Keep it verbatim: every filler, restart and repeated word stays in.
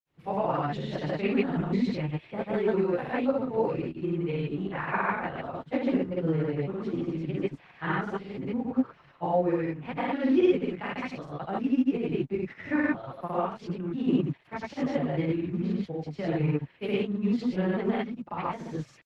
forward, så selvfølgelig har man lyst til at jeg havde jo ikke på en en arbejde, og specielt med politisk Anders Lindbuk, og han er lidt begejstret og lidt bekymret for teknologien. For eksempel er det jo misbrug til at lave fake news, eller nogle af de biases,